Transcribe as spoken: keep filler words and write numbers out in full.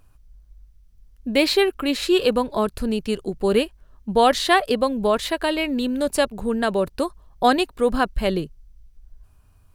দেশের কৃষি এবং অর্থনীতির উপরে বর্ষা এবং বর্ষাকালের নিম্নচাপ ঘূর্ণাবর্ত অনেক প্রভাব ফেলে।